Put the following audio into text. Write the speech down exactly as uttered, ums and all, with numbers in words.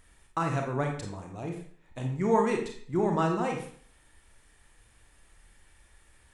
I have a right to my life, and you're it. You're my life.